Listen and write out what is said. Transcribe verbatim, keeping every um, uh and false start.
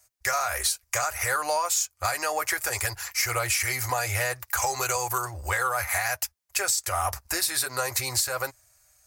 Guys, got hair loss? I know what you're thinking. Should I shave my head, comb it over, wear a hat? Just stop. This is a nineteen seventy...